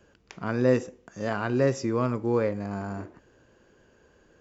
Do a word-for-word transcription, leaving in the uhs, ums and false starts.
unless ya unless you want to go and uh